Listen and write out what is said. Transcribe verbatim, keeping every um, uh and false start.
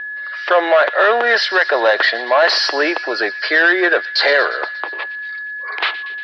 From my earliest recollection, my sleep was a period of terror.